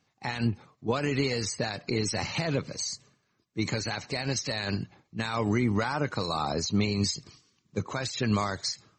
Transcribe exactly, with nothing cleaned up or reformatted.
and what it is that is ahead of us. Because Afghanistan, now re-radicalized, means the question marks